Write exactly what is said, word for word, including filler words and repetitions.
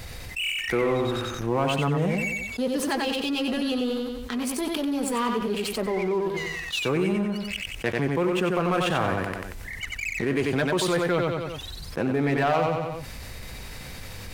To voláš na mě? Je tu snad ještě někdo jiný a nestoj ke mně zády, když s tebou mluvím. Stojím, jak mi poručil pan maršálek. Kdybych neposlechl, ten by mi dal